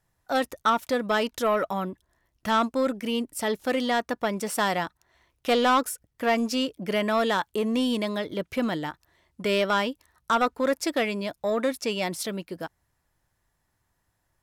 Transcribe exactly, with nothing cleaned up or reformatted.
Earth after bite roll on, Dhampur green സൾഫറില്ലാത്ത പഞ്ചസാര, Kellogg's crunchy granola എന്നീ ഇനങ്ങൾ ലഭ്യമല്ല, ദയവായി അവ കുറച്ചു കഴിഞ്ഞ് ഓർഡർ ചെയ്യാൻ ശ്രമിക്കുക.